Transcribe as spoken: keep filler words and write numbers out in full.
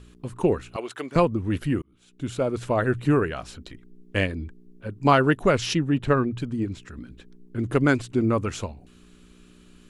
Of course, I was compelled to refuse, to satisfy her curiosity, and, at my request, she returned to the instrument and commenced another song.